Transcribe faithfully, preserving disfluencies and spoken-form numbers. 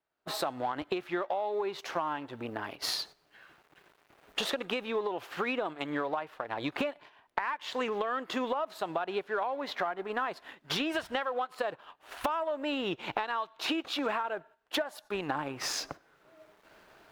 someone if you're always trying to be nice. Just going to give you a little freedom in your life right now. You can't actually learn to love somebody if you're always trying to be nice. Jesus never once said, follow me and I'll teach you how to just be nice.